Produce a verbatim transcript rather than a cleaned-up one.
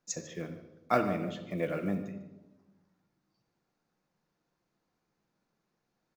excepción, al menos generalmente.